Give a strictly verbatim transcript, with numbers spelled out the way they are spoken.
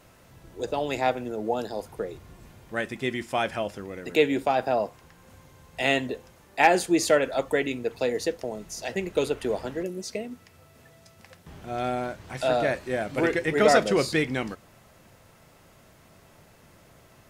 with only having the one health crate. Right, they gave you five health or whatever. They gave you five health. And as we started upgrading the player's hit points, I think it goes up to one hundred in this game. Uh, I forget, uh, yeah, but it, it goes up to a big number.